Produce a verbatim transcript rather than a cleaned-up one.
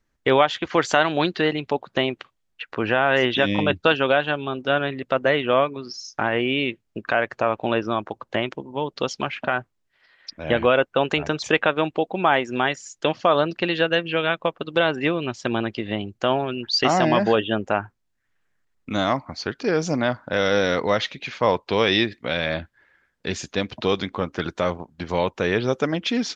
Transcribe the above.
Eu acho que forçaram muito ele em pouco tempo. Tipo, já, ele já Sim. começou a jogar, já mandaram ele pra dez jogos. Aí, um cara que tava com lesão há pouco tempo voltou a se machucar. E É, agora estão tentando se exato. precaver um pouco mais, mas estão falando que ele já deve jogar a Copa do Brasil na semana que vem. Então, eu não sei se Ah, é uma boa é? adiantar. Não, com certeza, né? É, eu acho que o que faltou aí, é, esse tempo todo, enquanto ele estava de volta aí, é exatamente isso.